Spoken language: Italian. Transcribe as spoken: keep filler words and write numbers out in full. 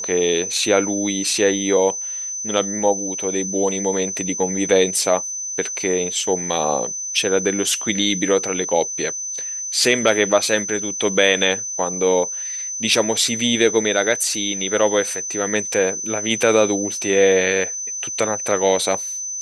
che sia lui sia io non abbiamo avuto dei buoni momenti di convivenza perché, insomma, c'era dello squilibrio tra le coppie. Sembra che va sempre tutto bene quando, diciamo, si vive come i ragazzini, però poi effettivamente la vita da adulti è, è tutta un'altra cosa.